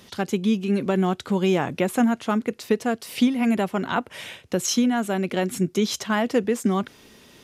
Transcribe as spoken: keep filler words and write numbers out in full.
Strategie gegenüber Nordkorea. Gestern hat Trump getwittert, viel hänge davon ab, dass China seine Grenzen dicht halte, bis Nordkorea